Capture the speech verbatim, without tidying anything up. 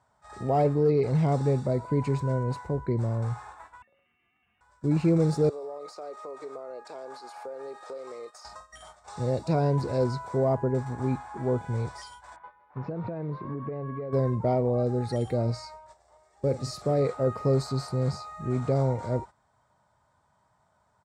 widely inhabited by creatures known as Pokemon. We humans live alongside Pokemon at times as friendly playmates, and at times as cooperative workmates. And sometimes we band together and battle others like us. But despite our closeness, we don't ever